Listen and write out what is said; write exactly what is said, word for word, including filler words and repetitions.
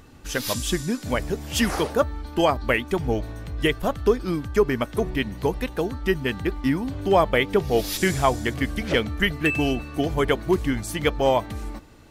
Sản phẩm sơn nước ngoại thất siêu cao cấp, tòa bảy trong một. Giải pháp tối ưu cho bề mặt công trình có kết cấu trên nền đất yếu. Tòa bảy trong một, tự hào nhận được chứng nhận Green Label của Hội đồng Môi trường Singapore.